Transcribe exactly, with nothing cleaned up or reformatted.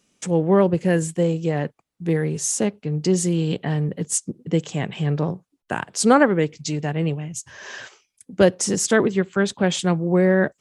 virtual world because they get very sick and dizzy and it's they can't handle that. So not everybody can do that anyways. But to start with your first question of where